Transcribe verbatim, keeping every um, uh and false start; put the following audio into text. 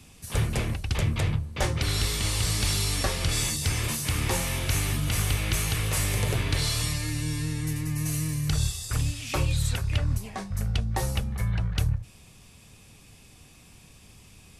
Blíží se ke mně.